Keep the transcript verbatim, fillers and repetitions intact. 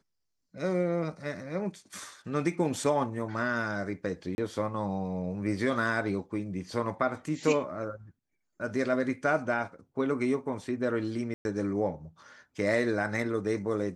Uhm, è è un non dico un sogno, ma ripeto, io sono un visionario, quindi sono partito, Sì. a a dir la verità, da quello che io considero il limite dell'uomo, che è l'anello debole